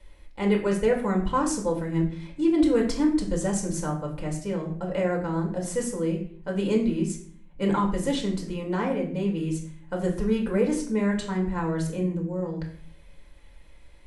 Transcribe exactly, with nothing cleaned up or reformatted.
and it was therefore impossible for him even to attempt to possess himself of Castile, of Aragon, of Sicily, of the Indies, in opposition to the united navies of the three greatest maritime powers in the world.